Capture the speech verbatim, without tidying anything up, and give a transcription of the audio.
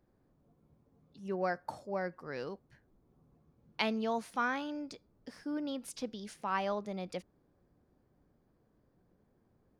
your core group, and you'll find who needs to be filed in a different